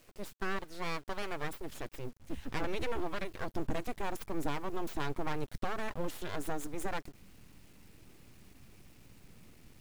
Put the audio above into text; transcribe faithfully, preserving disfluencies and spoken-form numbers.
šport, že to vieme vlastne všetci. Ale my ideme hovoriť o tom pretekárskom závodnom sánkovaní, ktoré už zase vyzerá